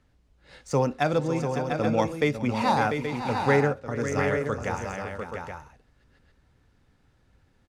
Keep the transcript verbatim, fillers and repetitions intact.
So inevitably, so inevitably the more faith we have, the greater our desire for God.